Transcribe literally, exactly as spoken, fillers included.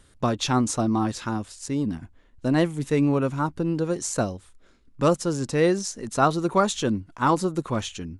by chance I might have seen her, then everything would have happened of itself. But as it is, it's out of the question, out of the question.